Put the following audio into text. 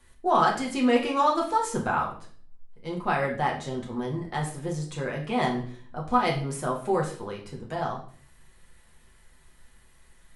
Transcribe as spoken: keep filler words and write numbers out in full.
"What is he making all the fuss about?" inquired that gentleman, as the visitor again applied himself forcefully to the bell.